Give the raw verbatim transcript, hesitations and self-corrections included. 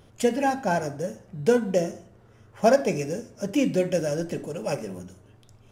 ಚದುರಾಕಾರದ ದೊಡ್ಡ ಹೊರತೆಗೆದ ಅತಿ ದೊಡ್ಡದಾದ ತ್ರಿಕೋನವಾಗಿರುವುದು.